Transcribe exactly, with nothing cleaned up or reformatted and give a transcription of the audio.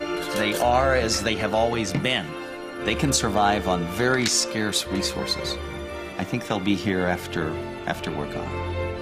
They are as they have always been. They can survive on very scarce resources. I think they'll be here after, after we're gone.